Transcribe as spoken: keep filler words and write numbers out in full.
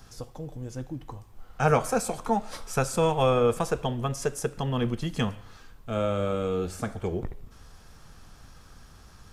Ça sort quand? Combien ça coûte quoi? Alors ça sort quand? Ça sort euh, fin septembre, vingt-sept septembre dans les boutiques, euh, cinquante euros.